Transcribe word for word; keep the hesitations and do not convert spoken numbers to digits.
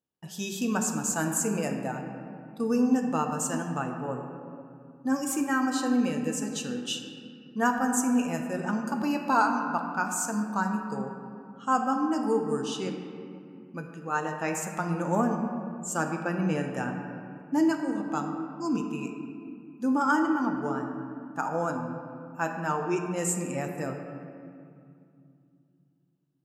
Nahihimasmasan si Melda tuwing nagbabasa ng Bible. Nang isinama siya ni Melda sa church, napansin ni Ethel ang kapayapaang bakas sa mukha nito habang nag-worship. Magtiwala tayo sa Panginoon, sabi pa ni Melda, na nakuha pang ngumiti. Dumaan ang mga buwan, taon, at na-witness ni Ethel